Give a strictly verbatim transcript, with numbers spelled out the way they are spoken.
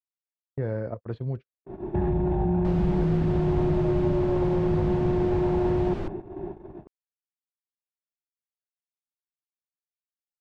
que aprecio mucho.